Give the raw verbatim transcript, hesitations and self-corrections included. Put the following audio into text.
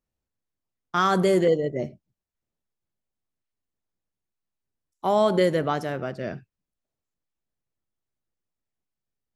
아, 네네네네. 어, 네네, 맞아요, 맞아요.